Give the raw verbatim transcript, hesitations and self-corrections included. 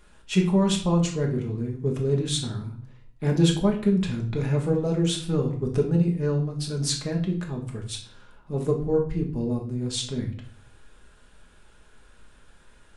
She corresponds regularly with Lady Sarah, and is quite content to have her letters filled with the many ailments and scanty comforts of the poor people on the estate.